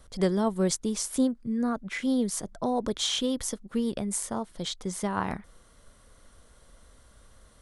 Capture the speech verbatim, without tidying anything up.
To the lovers, they seemed not dreams at all, but shapes of greed and selfish desire.